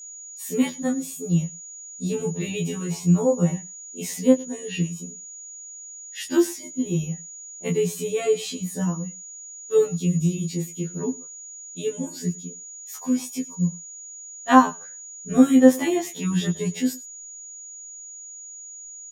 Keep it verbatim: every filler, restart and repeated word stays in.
В смертном сне ему привиделась новая и светлая жизнь. Что светлее этой сияющей залы, тонких девических рук и музыки сквозь стекло? Так, но и Достоевский уже предчувствовал